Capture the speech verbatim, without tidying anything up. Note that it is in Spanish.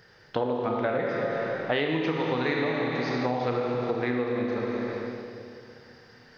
todos los manglares. Ahí hay mucho cocodrilo, entonces vamos a ver cocodrilos mientras